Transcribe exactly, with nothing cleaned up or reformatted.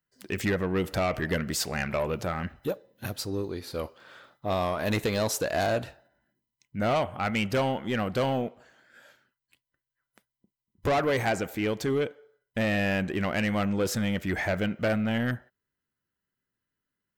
if you have a rooftop, you're going to be slammed all the time. Yep, absolutely. So, uh, anything else to add? No, I mean, don't, you know, don't, Broadway has a feel to it. And, you know, anyone listening, if you haven't been there,